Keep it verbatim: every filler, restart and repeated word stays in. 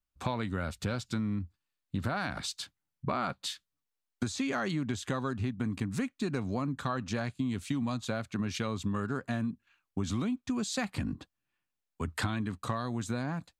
polygraph test and he passed. But the C R U discovered he'd been convicted of one carjacking a few months after Michelle's murder and was linked to a second. What kind of car was that?